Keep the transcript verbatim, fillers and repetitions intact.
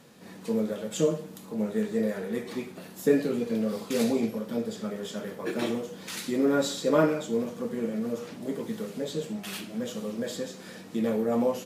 como el de Repsol, como el de General Electric, centros de tecnología muy importantes en la Universidad de Juan Carlos, y en unas semanas, o unos propios, en unos muy poquitos meses, un mes o dos meses, inauguramos